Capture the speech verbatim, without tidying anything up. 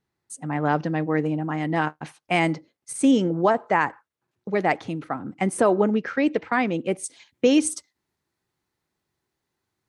Am I loved? Am I worthy? And am I enough? And seeing what that, where that came from. And so when we create the priming, it's based